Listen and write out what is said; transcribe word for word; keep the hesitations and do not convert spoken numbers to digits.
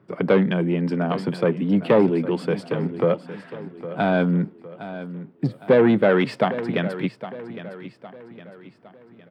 I don't know the ins and outs of, say, the U K legal system, but um, it's very, very stacked against people.